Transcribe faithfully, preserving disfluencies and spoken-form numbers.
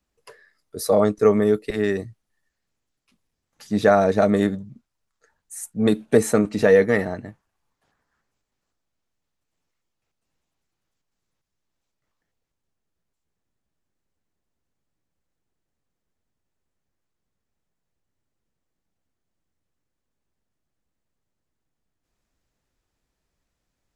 O pessoal entrou meio que, que já, já meio, meio pensando que já ia ganhar, né?